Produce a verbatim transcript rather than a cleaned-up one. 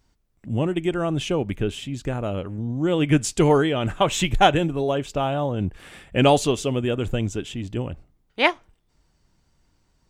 wanted to get her on the show because she's got a really good story on how she got into the lifestyle and, and also some of the other things that she's doing. Yeah.